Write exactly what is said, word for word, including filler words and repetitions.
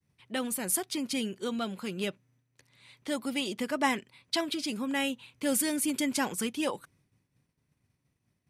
đồng sản xuất chương trình Ươm mầm khởi nghiệp. Thưa quý vị, thưa các bạn, trong chương trình hôm nay, Thiều Dương xin trân trọng giới thiệu